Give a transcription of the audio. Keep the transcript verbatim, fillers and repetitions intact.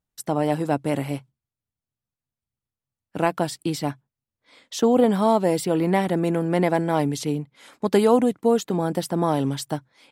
Rastava ja hyvä perhe. Rakas isä, suurin haaveesi oli nähdä minun menevän naimisiin, mutta jouduit poistumaan tästä maailmasta,